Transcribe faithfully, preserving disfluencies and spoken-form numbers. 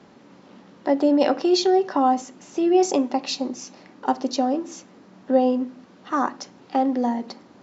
but they may occasionally cause serious infections of the joints, brain, heart, and blood.